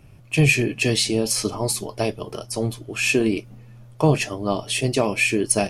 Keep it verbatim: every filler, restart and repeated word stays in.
正是这些祠堂所代表的宗族势力，构成了宣教士在